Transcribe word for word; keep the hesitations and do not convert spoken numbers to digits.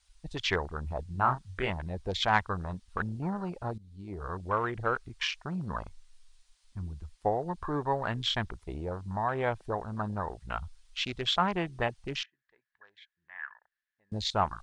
that the children had not been at the sacrament for nearly a year worried her extremely, and with the full approval and sympathy of Marya Philimonovna, she decided that this should take place now in the summer.